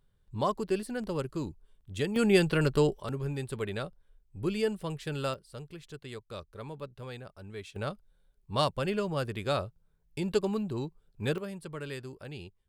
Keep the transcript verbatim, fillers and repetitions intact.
మాకు తెలిసినంతవరకు, జన్యు నియంత్రణతో అనుబంధించబడిన బూలియన్ ఫంక్షన్ల సంక్లిష్టత యొక్క క్రమబద్ధమైన అన్వేషణ మా పనిలో మాదిరిగా ఇంతకుముందు నిర్వహించబడలేదు అని